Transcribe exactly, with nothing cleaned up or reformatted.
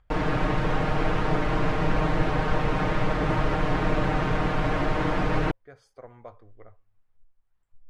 Che strombatura.